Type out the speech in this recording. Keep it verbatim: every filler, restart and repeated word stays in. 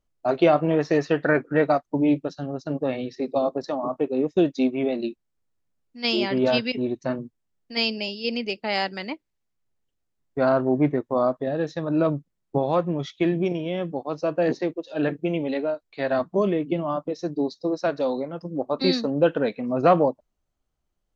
बाकी आपने वैसे ऐसे ट्रैक व्रैक आपको भी पसंद वसंद तो है ही सही, तो आप ऐसे वहां पे गए हो फिर जीभी वैली? नहीं यार, जीभी या जीबी तीर्थन? नहीं नहीं, ये नहीं देखा यार मैंने। यार वो भी देखो आप यार, ऐसे मतलब बहुत मुश्किल भी नहीं है, बहुत ज्यादा ऐसे कुछ अलग भी नहीं मिलेगा खैर आपको, लेकिन वहां पे ऐसे दोस्तों के साथ जाओगे ना तो बहुत ही हम्म। सुंदर ट्रैक है, मजा बहुत